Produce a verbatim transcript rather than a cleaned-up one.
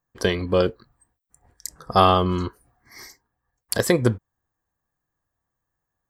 thing, but um, I think the